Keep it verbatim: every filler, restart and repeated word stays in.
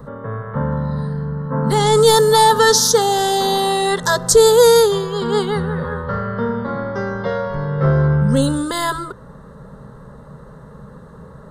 then you never shed a tear. Remember